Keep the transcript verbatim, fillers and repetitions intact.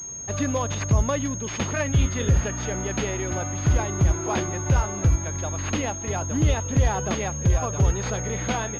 Одиночество мою душу хранители. Зачем я верил обещаниям, вами данным, когда вас нет рядом? Нет рядом, нет рядом. В погоне за грехами